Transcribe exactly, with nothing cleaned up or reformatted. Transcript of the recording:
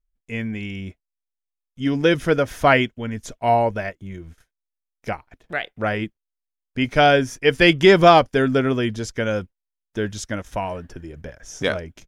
in the, you live for the fight when it's all that you've got. Right. Right. Because if they give up, they're literally just going to, they're just going to fall into the abyss. Yeah. Like,